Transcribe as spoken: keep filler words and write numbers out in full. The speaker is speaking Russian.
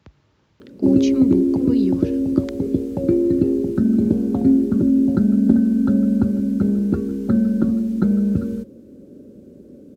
Учим букву ёжик.